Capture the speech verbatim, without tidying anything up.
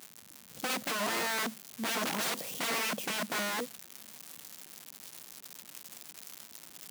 Yet the world went out here to burn.